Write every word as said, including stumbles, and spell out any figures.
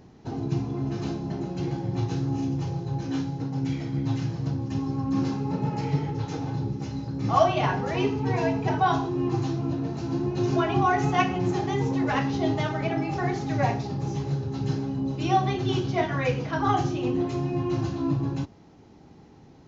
Oh yeah, breathe through it, come on. twenty more seconds in this direction, then we're gonna reverse directions. Feel the heat generated, come on team.